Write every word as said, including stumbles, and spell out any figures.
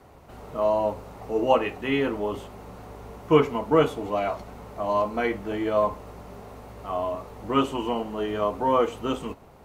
Uh, well, what it did was push my bristles out. Uh, made the uh, uh, bristles on the uh, brush, this one's